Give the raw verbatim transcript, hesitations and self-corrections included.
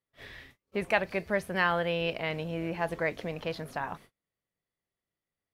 He's got a good personality and he has a great communication style.